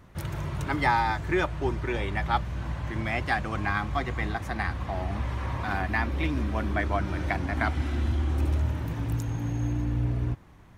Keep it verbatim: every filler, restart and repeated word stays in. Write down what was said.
น้ำยาเคลือบปูนเปลื่อยนะครับถึงแม้จะโดนน้ำก็จะเป็นลักษณะของน้ำกลิ้งบนใบบอลเหมือนกันนะครับ